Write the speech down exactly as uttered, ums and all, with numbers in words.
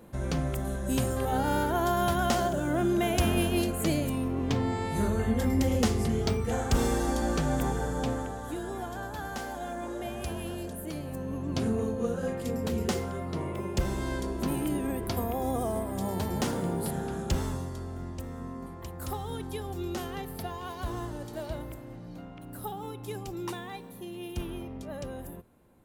You are amazing. You're an amazing God. You are amazing. You are working miracles. Miracles. I call you my Father. I call you my